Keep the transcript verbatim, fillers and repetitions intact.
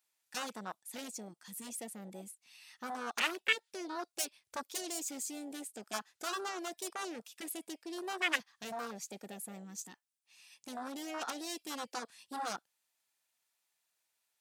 ガイドの西条和久さんです。あの iPad を持って時折写真ですとか鳥の鳴き声を聞かせてくれながら案内をしてくださいました。で、森を歩いていると今